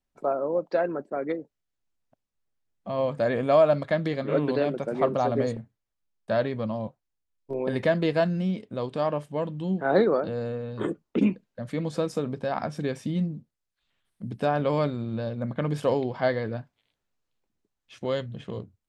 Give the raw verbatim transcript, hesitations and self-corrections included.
فهو بتاع المدفعجية. اه تقريبا، اللي هو لما كان بيغنوا له الواد بتاع الاغنيه بتاعت المدفعجية الحرب مش فاكر اسمه. العالميه. تقريبا اه. هو اللي إيه؟ كان بيغني لو تعرف برضو، ايوه. آه كان في مسلسل بتاع آسر ياسين، بتاع اللي هو ال- لما كانوا بيسرقوا حاجه ده. شواب شواب.